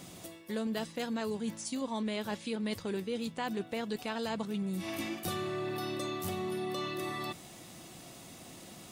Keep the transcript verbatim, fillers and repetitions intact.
L'homme d'affaires Maurizio Rammer affirme être le véritable père de Carla Bruni.